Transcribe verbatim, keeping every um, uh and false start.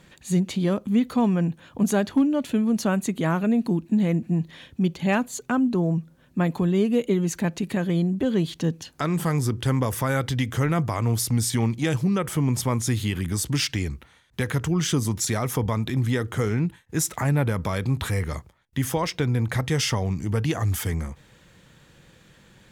sind hier willkommen und seit hundertfünfundzwanzig Jahren in guten Händen. Mit Herz am Dom. Mein Kollege Elvis Katikarin berichtet. Anfang September feierte die Kölner Bahnhofsmission ihr hundertfünfundzwanzigjähriges Bestehen. Der katholische Sozialverband in Via Köln ist einer der beiden Träger. Die Vorständin Katja Schaun über die Anfänge.